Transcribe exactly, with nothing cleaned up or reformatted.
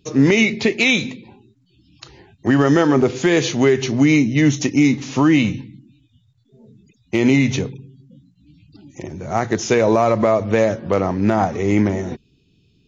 meat to eat. We remember the fish which we used to eat free in Egypt. And I could say a lot about that, but I'm not. Amen.